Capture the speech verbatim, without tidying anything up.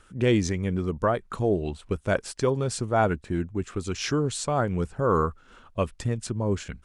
gazing into the bright coals with that stillness of attitude which was a sure sign with her of tense emotion.